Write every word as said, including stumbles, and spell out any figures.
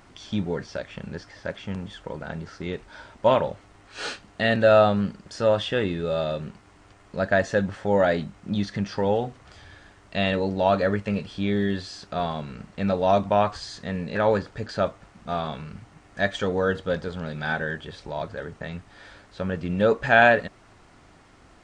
keyboard section. This section, you scroll down, you'll see it, bottle. And um, so I'll show you. Um, like I said before, I use control, and it will log everything it hears um, in the log box, and it always picks up um, extra words, but it doesn't really matter, it just logs everything. So I'm going to do Notepad.